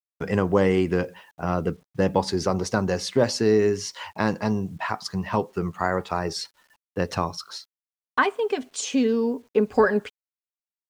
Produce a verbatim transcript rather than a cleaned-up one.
in a way that uh, the, their bosses understand their stresses and, and perhaps can help them prioritize their tasks? I think of two important